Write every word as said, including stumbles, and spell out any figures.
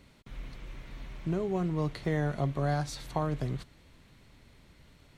No one will care a brass farthing.